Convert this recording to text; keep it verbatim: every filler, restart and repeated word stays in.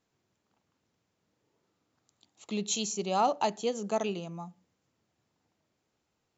включи сериал отец гарлема